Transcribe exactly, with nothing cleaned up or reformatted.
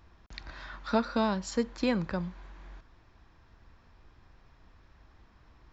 хаха с оттенком